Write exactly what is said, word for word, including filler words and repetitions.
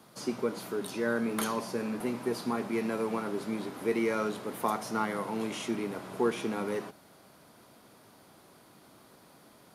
sequence for Jeremy Nelson. I think this might be another one of his music videos, but Fox and I are only shooting a portion of it.